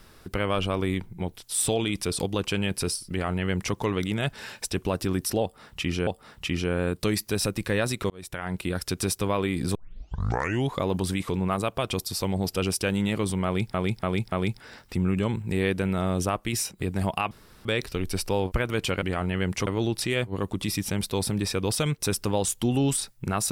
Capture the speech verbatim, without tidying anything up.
prevážali od soli cez oblečenie, cez ja neviem čokoľvek iné, ste platili clo. Čiže, čiže to isté sa týka jazykovej stránky. Ak ste cestovali z juh alebo z východu na západ, často sa mohlo stať, že ste ani nerozumeli ali, ali, ali, tým ľuďom. Je jeden zápis jedného A B, ktorý cestoval predvečer, ja neviem čo, revolúcie v roku tisíc sedemsto osemdesiatosem, cestoval z Toulouse na